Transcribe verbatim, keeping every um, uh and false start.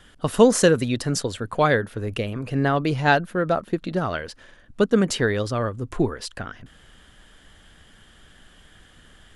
A full set of the utensils required for the game can now be had for about fifty dollars, but the materials are of the poorest kind.